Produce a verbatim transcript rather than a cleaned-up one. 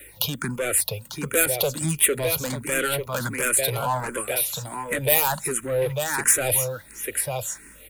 Keep investing. Keep the best investing. of each of us made better by the best in all of us. And that is where success, success